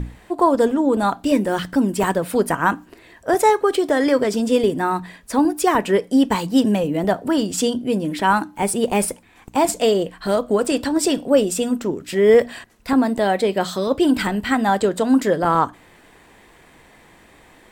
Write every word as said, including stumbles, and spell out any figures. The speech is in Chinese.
收购的路呢变得更加的复杂。而在过去的六个星期里呢，从价值一百亿美元的卫星运营商 S E S S A 和国际通信卫星组织，他们的这个合并谈判呢就终止了。